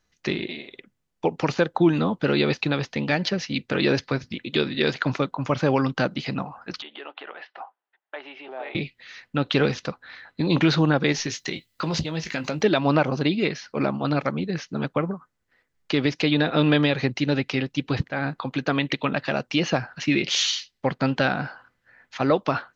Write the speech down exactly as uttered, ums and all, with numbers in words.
este, por, por ser cool, ¿no? Pero ya ves que una vez te enganchas y, pero ya después, di- yo, yo así con, fue- con fuerza de voluntad dije, no, es que yo no quiero esto. Ahí sí, sí Claro. fue, no quiero esto. In- Incluso una vez, este, ¿cómo se llama ese cantante? La Mona Rodríguez o la Mona Ramírez, no me acuerdo. Que ves que hay una, un meme argentino de que el tipo está completamente con la cara tiesa, así de por tanta falopa.